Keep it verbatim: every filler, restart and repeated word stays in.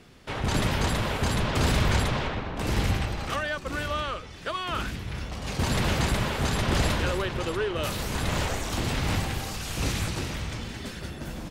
Hurry up and reload. Come on. Gotta wait for the reload.